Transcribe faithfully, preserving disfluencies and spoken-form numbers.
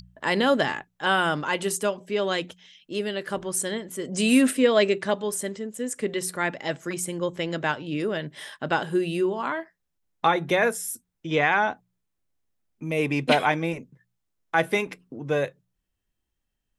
I know that. Um, I just don't feel like even a couple sentences. Do you feel like a couple sentences could describe every single thing about you and about who you are? I guess, yeah, maybe. But I mean, I think the